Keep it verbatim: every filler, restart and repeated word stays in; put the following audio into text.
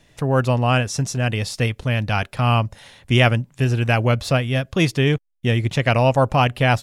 Afterwards online at cincinnati estate plan dot com. If you haven't visited that website yet, please do. You know, you can check out all of our podcasts.